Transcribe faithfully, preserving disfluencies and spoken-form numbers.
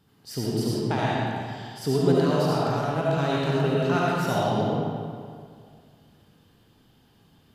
ศูนย์ ศูนย์ แปด ศูนย์บรรเทาสาธารณภัยทางเรือภาคที่สอง